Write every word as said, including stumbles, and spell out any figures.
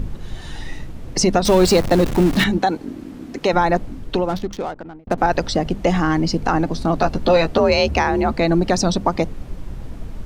sitä soisi, että nyt kun tämän kevään ja tulevan syksyn aikana niitä päätöksiäkin tehdään, niin sitten aina kun sanotaan, että toi ja toi ei käy, niin okei, no mikä se on se paketti?